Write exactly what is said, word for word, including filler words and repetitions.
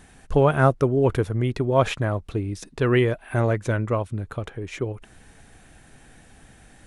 "Pour out the water for me to wash now, please." Darya Alexandrovna cut her short.